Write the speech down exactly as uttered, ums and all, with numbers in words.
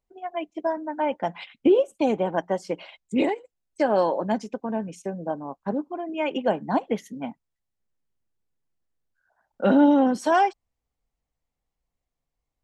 宮が一番長いかな。人生で私、じゅうねん以上同じところに住んだのはカリフォルニア以外ないですね。うーん、最